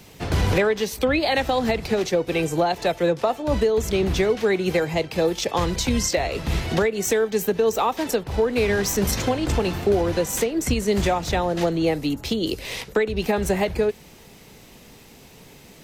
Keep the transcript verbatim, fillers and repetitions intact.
There are just three N F L head coach openings left after the Buffalo Bills named Joe Brady their head coach on Tuesday. Brady served as the Bills' offensive coordinator since twenty twenty-four, the same season Josh Allen won the M V P. Brady becomes a head coach